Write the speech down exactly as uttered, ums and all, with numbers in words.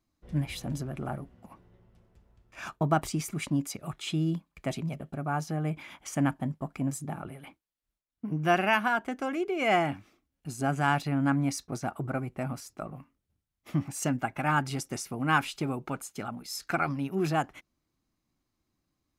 než jsem zvedla ruku. Oba příslušníci očí, kteří mě doprovázeli, se na ten pokyn vzdálili. Drahá teto Lidie, zazářil na mě zpoza obrovitého stolu. Jsem tak rád, že jste svou návštěvou poctila můj skromný úřad.